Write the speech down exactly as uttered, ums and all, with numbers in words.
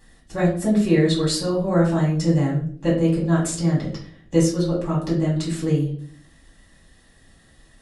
Threats and fears were so horrifying to them that they could not stand it. This was what prompted them to flee.